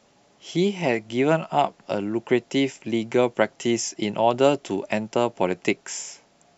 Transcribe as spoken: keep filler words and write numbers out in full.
he had given up a lucrative legal practice in order to enter politics